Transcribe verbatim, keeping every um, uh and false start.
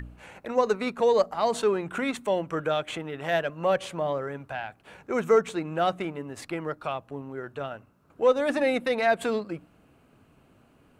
And while the V-Cola also increased foam production, it had a much smaller impact. There was virtually nothing in the skimmer cup when we were done. Well, there isn't anything absolutely